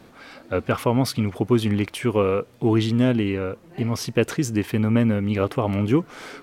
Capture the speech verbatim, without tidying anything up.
euh, Performance qui nous propose une lecture euh, originale et euh, émancipatrice des phénomènes migratoires mondiaux,